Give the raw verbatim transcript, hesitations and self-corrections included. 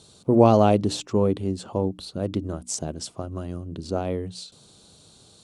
For while I destroyed his hopes, I did not satisfy my own desires.